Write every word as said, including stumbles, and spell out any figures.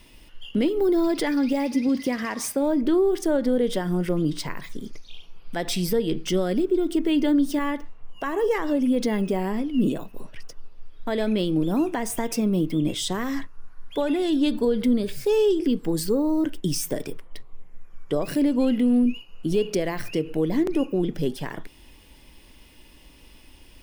میمونا جهانگردی بود که هر سال دور تا دور جهان رو میچرخید و چیزای جالبی رو که پیدا میکرد برای اهالی جنگل میآورد. حالا میمونا وسط میدون شهر بالای یه گلدون خیلی بزرگ ایستاده بود. داخل گلدون یه درخت بلند و غول پیکر بود.